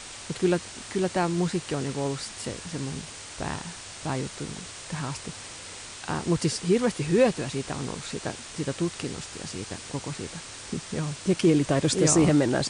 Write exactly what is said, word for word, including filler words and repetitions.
Mutta kyllä, kyllä tämä musiikki on niinku ollut se, se mun pää, pääjuttu tähän asti. Äh, Mutta siis hirveästi hyötyä siitä on ollut siitä, siitä tutkinnosta ja siitä koko siitä. Joo, ja kielitaidosta, ja siihen mennään